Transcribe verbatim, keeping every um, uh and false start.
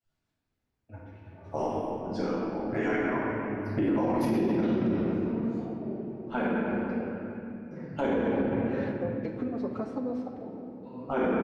なってきてます。ああ、じゃあもう エーアイ が、エーアイ が追いついてって感じ。はい。はい。え、栗山さん、カスタマーサポートはい。